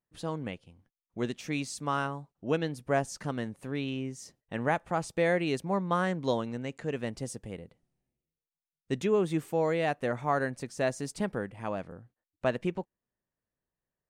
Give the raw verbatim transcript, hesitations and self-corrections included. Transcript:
own making. Where the trees smile, women's breasts come in threes, and rap prosperity is more mind-blowing than they could have anticipated. The duo's euphoria at their hard-earned success is tempered, however, by the people